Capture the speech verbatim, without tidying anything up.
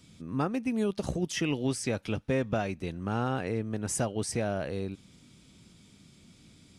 מה מדיניות החוץ של רוסיה כלפי ביידן? מה מנסה רוסיה